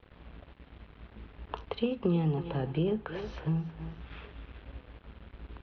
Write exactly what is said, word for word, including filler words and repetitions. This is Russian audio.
три дня на побег с